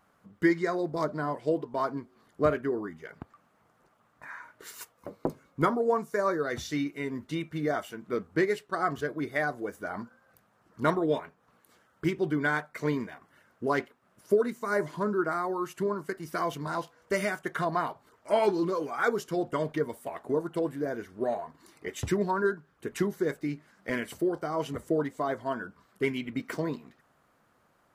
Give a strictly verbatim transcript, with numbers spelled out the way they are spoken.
big yellow button out, hold the button, let it do a regen. Number one failure I see in D P Fs, and the biggest problems that we have with them, number one, people do not clean them. Like forty-five hundred hours, two hundred fifty thousand miles, they have to come out. Oh, well, no, I was told don't give a fuck. Whoever told you that is wrong. It's two hundred to two fifty, and it's four thousand to forty-five hundred. They need to be cleaned.